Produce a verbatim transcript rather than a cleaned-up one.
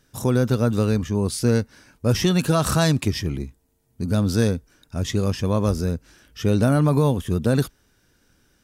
כל יתר הדברים שהוא עושה, והשיר נקרא חיימקה שלי, וגם זה, השיר השבב הזה, של דן אלמגור, שיודע לכתוב.